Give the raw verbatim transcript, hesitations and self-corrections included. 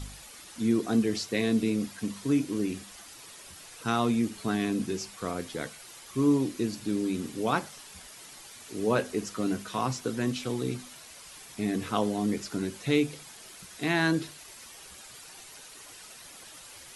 you understanding completely how you plan this project, who is doing what, what it's going to cost eventually, and how long it's going to take, and